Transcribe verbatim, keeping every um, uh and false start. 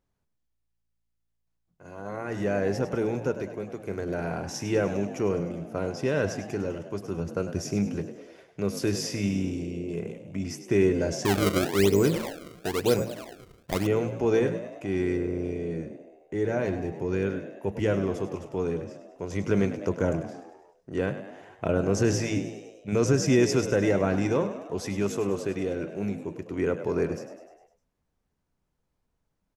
Ah, ya, esa pregunta te cuento que me la hacía mucho en mi infancia, así que la respuesta es bastante simple. No sé si eh, viste la serie de Héroe, pero bueno, había un poder que era el de poder copiar los otros poderes, con simplemente tocarlos, ¿ya? Ahora, no sé si, no sé si eso estaría válido o si yo solo sería el único que tuviera poderes.